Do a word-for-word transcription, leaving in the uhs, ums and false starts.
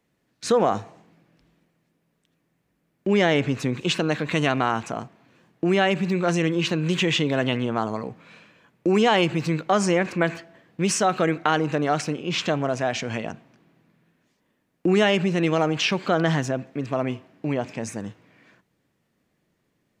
Szóval, újjáépítünk Istennek a kegyelme által. Újjáépítünk azért, hogy Isten dicsősége legyen nyilvánvaló. Újjáépítünk azért, mert vissza akarjuk állítani azt, hogy Isten van az első helyen. Újjáépíteni valamit sokkal nehezebb, mint valami újat kezdeni.